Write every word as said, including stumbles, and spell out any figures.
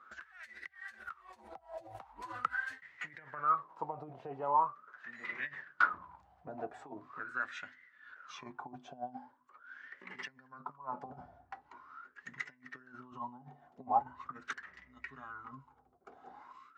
Witam pana, co pan tu dzisiaj działa? Dzień dobry. Będę psuł, jak zawsze. Dzisiaj kurczę, wyciągam akumulator. Ten, który jest złożony, umarł śmiercią naturalną.